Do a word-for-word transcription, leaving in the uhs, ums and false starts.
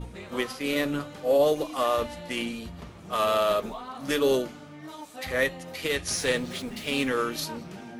within all of the um, little pit, pits and containers and